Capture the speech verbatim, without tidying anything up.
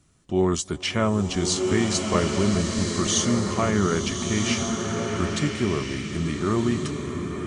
explores the challenges faced by women who pursue higher education, particularly in the early